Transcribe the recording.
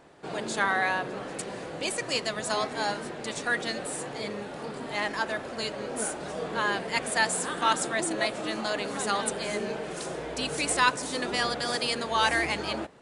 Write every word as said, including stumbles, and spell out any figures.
which are um, basically the result of detergents in, and other pollutants. Um, excess phosphorus and nitrogen loading results in decreased oxygen availability in the water and in